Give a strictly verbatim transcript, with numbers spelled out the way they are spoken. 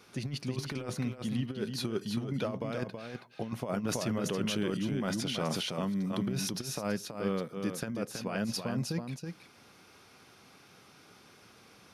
sich nicht losgelassen, die Liebe, die Liebe zur Jugendarbeit, Jugendarbeit und vor allem das, vor allem Thema, das Thema deutsche, deutsche Jugendmeisterschaft. Jugendmeisterschaft. Du bist, du bist seit, seit äh, Dezember, Dezember zweiundzwanzig